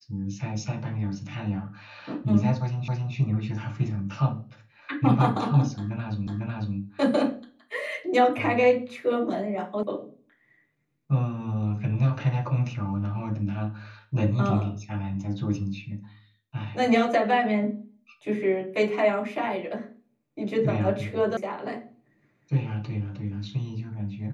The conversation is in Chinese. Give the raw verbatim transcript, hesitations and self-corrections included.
是晒晒半个小时太阳，你再坐进坐进去，你会觉得它非常烫，能把你烫熟的那种的那种。你要开开车门，然后嗯，可能要开开空调，然后等它冷一点点嗯，下来，你再坐进去。哎，那你要在外面就是被太阳晒着，一直对呀，等到对呀，车都下来。对呀，对呀，对呀，所以就感觉